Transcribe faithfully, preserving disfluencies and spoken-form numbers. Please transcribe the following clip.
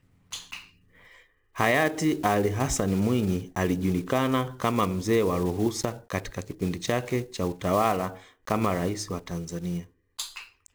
Hayati Ali Hassan Mwinyi alijulikana kama mzee wa ruhusa katika kipindi chake cha utawala kama rais wa Tanzania.